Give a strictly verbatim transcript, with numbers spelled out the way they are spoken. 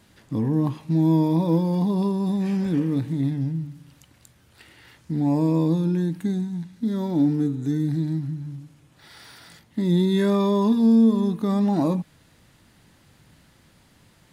الرحمن الرحيم مالك يوم الدين إياك نعبد